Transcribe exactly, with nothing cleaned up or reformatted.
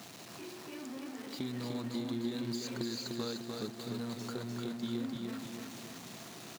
кино деревенская свадьба кинокомедия